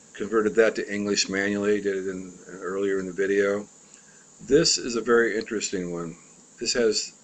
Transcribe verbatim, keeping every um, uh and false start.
converted that to English manually, did it in, earlier in the video. This is a very interesting one. This has